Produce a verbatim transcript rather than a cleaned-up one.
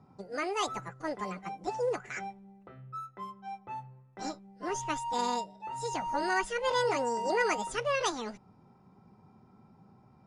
漫才とかコントなんかできんのか？え、もしかして師匠ほんまは喋れんのに今まで喋られへん